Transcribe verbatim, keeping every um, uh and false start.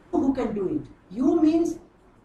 who can do it. You means